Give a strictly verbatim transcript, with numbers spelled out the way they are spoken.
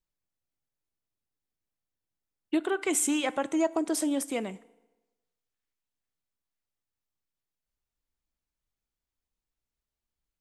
Yo creo que sí. Aparte, ¿ya cuántos años tiene?